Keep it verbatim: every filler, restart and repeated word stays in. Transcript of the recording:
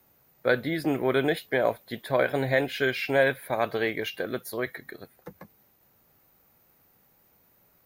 Bei diesen wurde nicht mehr auf die teuren Henschel Schnellfahrdrahgestelle zurückgegriffen.